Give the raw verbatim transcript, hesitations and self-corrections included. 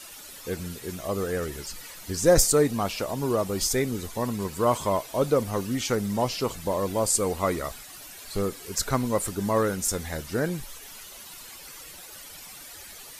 in, in other areas. Adam Haya. So it's coming off a Gemara in Sanhedrin.